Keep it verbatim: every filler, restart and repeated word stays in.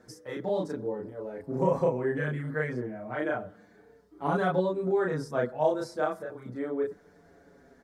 a bulletin board, and you're like, whoa, we're getting even crazier now. I know. On that bulletin board is like all the stuff that we do with